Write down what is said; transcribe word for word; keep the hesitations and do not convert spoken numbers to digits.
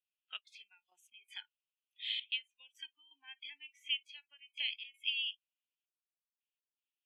कक्षीमा बस्नेछ। Yes वर्षको माध्यमिक शिक्षा परीक्षा एसई